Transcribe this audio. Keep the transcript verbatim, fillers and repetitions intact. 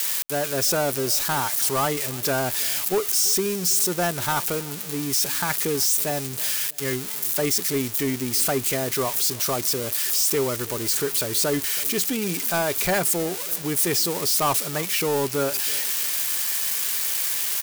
their, their servers hacked, right? And uh, what seems to then happen, these hackers then, you know, basically do these fake airdrops and try to steal everybody's crypto. So just be uh, careful with this sort of stuff and make sure that